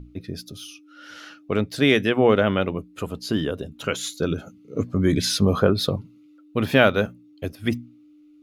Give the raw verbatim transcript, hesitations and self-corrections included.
i Kristus. Och den tredje var ju det här med då profetia, det är en tröst eller uppbyggelse som jag själv sa. Och det fjärde, ett vitt